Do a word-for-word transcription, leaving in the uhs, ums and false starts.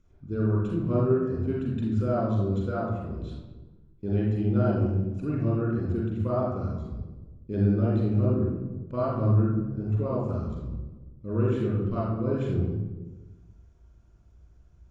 There were two hundred fifty-two thousand establishments. In eighteen ninety, three hundred fifty-five thousand, and in nineteen hundred, five hundred twelve thousand, a ratio to population